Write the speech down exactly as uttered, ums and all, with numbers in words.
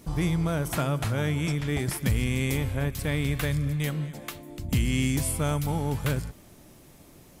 ദിമസഭയിലെ സ്നേഹ ചൈതന്യം ഈ സമൂഹ